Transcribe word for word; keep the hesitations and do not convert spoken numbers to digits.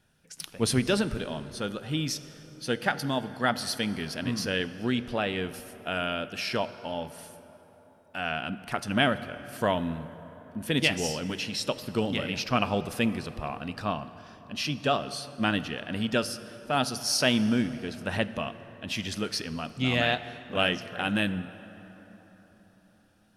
Well, so he doesn't put it on. So he's so Captain Marvel grabs his fingers, and mm. it's a replay of uh, the shot of uh, Captain America from Infinity yes. War, in which he stops the gauntlet yeah, and he's yeah. trying to hold the fingers apart, and he can't. And she does manage it, and he does. Thanos does the same move. He goes for the headbutt, and she just looks at him like, oh, yeah, like, and then